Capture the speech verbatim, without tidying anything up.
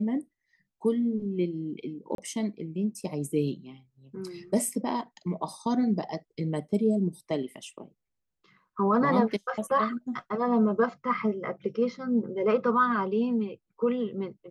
تماما كل الاوبشن اللي انت عايزاه يعني. مم. بس بقى مؤخرا بقت الماتيريال مختلفة شوية. هو انا لما وانت بفتح حاسة انا لما بفتح الابلكيشن بلاقي طبعا عليه م- كل من